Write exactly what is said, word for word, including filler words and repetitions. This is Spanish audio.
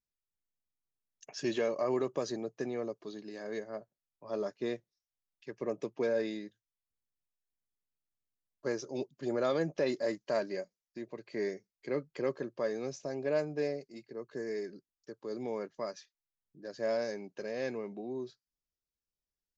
Sí, ya a Europa sí no he tenido la posibilidad de viajar. Ojalá que, que pronto pueda ir, pues, u- primeramente a, a Italia, sí, porque creo, creo que el país no es tan grande y creo que te puedes mover fácil, ya sea en tren o en bus.